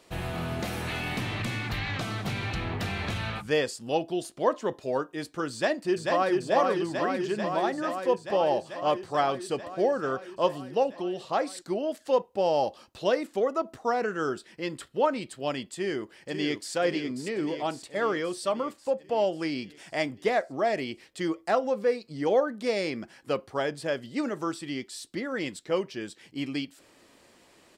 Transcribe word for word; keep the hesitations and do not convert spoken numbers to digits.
This local sports report is presented by Waterloo Region Minor Football, a proud supporter of local high school football. Play for the Predators in twenty twenty-two in the exciting new Ontario Summer Football League, and get ready to elevate your game. The Preds have university experience coaches, elite